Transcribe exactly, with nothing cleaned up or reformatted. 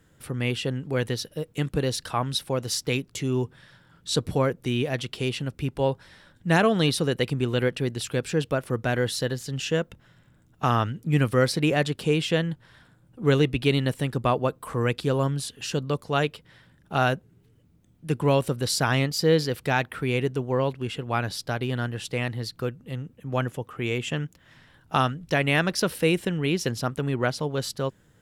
information where this impetus comes for the state to support the education of people, not only so that they can be literate to read the scriptures, but for better citizenship, um, university education, really beginning to think about what curriculums should look like, uh, the growth of the sciences. If God created the world, we should want to study and understand his good and wonderful creation. Um, dynamics of faith and reason, something we wrestle with still.